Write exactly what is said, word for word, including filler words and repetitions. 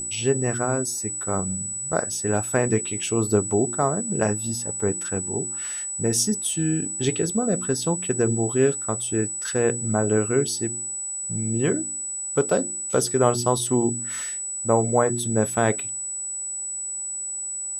général, c'est comme, ben, c'est la fin de quelque chose de beau quand même. La vie, ça peut être très beau. Mais si tu, j'ai quasiment l'impression que de mourir quand tu es très malheureux, c'est mieux, peut-être, parce que dans le sens où, ben, au moins tu mets fin à quelque